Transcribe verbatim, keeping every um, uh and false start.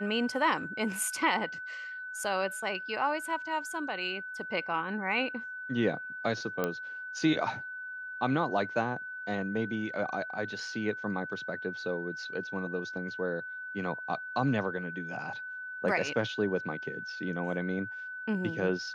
mean to them instead. So it's like you always have to have somebody to pick on, right? Yeah, I suppose. See, I'm not like that, and maybe I, I just see it from my perspective. So it's it's one of those things where, you know, I, I'm never gonna do that. Like, right. Especially with my kids, you know what I mean? Mm-hmm. Because